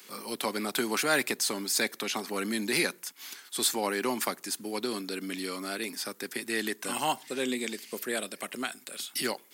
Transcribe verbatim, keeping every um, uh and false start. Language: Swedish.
Och tar vi Naturvårdsverket som sektorsansvarig myndighet så svarar ju de faktiskt både under miljö och näring. Så att det, det är lite... Jaha, så det ligger lite på flera departement? Alltså. Ja.